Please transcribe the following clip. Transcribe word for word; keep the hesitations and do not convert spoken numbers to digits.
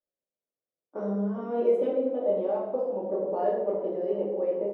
Ay, es que a mí sí me tenía pues como preocupada eso porque yo dije, puede que